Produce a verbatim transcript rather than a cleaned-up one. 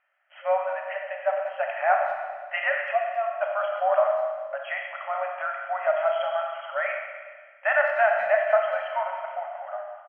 Sloan and picked things up in the second half. They did a touchdown in the first quarter. A Chase McClellan thirty-four yard touchdown run was great. Then after that, the next touchdown they scored was in the fourth quarter.